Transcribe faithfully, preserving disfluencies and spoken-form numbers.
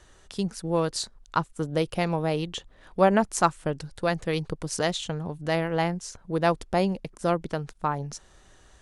King's wards, after they came of age, were not suffered to enter into possession of their lands without paying exorbitant fines.